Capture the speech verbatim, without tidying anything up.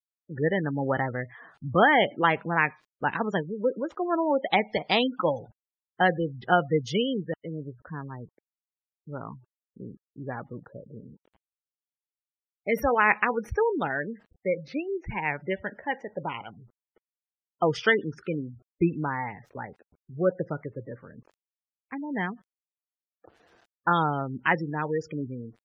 good in them or whatever. But like when I like I was like, what, what's going on with at the ankle of the of the jeans? And it was kind of like, well, you, you got boot cut jeans. And so I, I would soon learn that jeans have different cuts at the bottom. Oh, straight and skinny beat my ass. Like, what the fuck is the difference? I know now. Um, I do not wear skinny jeans.